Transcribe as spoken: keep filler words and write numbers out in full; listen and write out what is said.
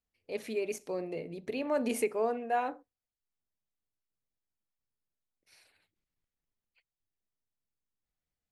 E Fide risponde, di prima o di seconda?